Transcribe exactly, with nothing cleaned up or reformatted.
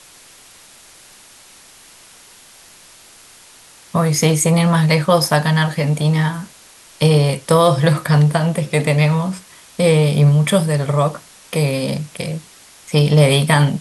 Hoy sí, sin ir más lejos, acá en Argentina, eh, todos los cantantes que tenemos eh, y muchos del rock que, que sí le dedican